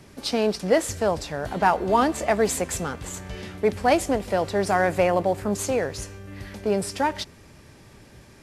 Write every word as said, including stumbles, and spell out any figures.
Change this filter about once every six months. Replacement filters are available from Sears. The instructions